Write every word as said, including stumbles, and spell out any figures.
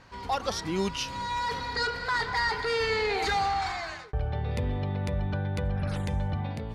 Argus News.